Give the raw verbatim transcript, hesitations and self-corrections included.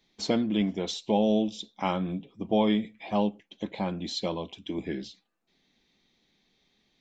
assembling their stalls, and the boy helped a candy seller to do his.